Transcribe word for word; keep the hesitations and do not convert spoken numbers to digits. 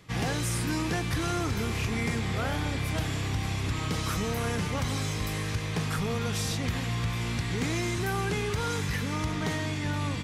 殺し祈りを込めよう